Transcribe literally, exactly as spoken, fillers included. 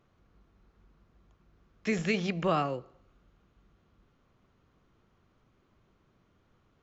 ты заебал